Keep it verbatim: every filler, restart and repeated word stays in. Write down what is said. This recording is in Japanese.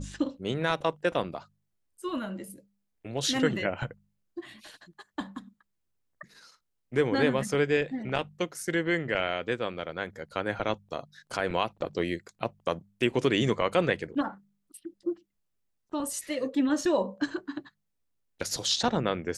そうみんな当たってたんだ。そうなんです。面白いな。でもね、まあそれで納得する分が出たんならなんか金払った甲斐もあったという、あったっていうことでいいのか分かんないけど。まあ、そうしておきましょう。そしたらなんで